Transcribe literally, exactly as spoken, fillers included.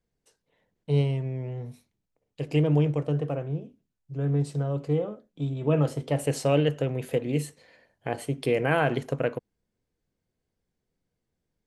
Em, el clima es muy importante para mí, lo he mencionado creo, y bueno, si es que hace sol estoy muy feliz, así que nada, listo para